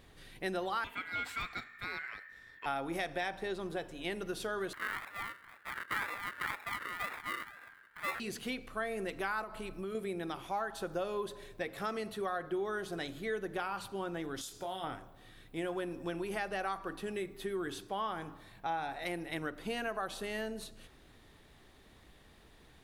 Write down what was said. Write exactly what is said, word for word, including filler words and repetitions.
In the life, uh, we had baptisms at the end of the service. Please keep praying that God will keep moving in the hearts of those that come into our doors and they hear the gospel and they respond. You know, when, when we have that opportunity to respond uh, and, and repent of our sins,